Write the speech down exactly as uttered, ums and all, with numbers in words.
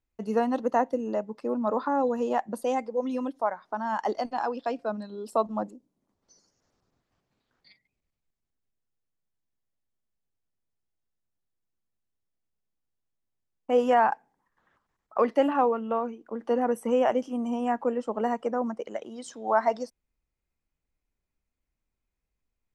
الديزاينر بتاعة البوكيه والمروحة، وهي بس هي هتجيبهم لي يوم الفرح، فانا قلقانة قوي، خايفة من الصدمة دي. هي قلت لها والله قلت لها، بس هي قالت لي ان هي كل شغلها كده وما تقلقيش وهاجي.